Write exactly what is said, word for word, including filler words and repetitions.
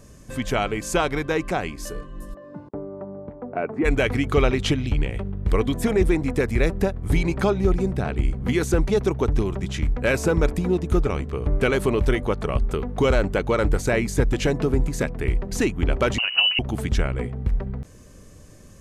Ufficiale Sagre dai Cais. Azienda agricola Le Celline. Produzione e vendita diretta vini Colli Orientali. Via San Pietro quattordici a San Martino di Codroipo. Telefono tre quattro otto quaranta quarantasei settecentoventisette. Segui la pagina ufficiale.